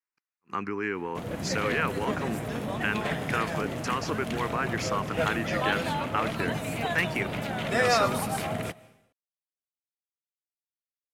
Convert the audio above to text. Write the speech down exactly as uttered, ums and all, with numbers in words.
Unbelievable. So yeah, welcome, and kind of uh, tell us a bit more about yourself and how did you get out here? Thank you. Yeah, yeah, so,